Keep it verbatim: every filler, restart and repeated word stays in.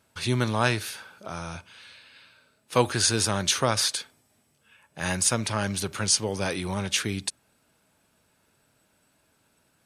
Human life uh, focuses on trust, and sometimes the principle that you want to treat